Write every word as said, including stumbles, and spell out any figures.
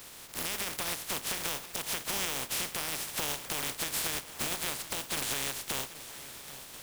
Nie wiem Państwo, czego oczekują ci Państwo politycy, mówiąc o tym, że jest to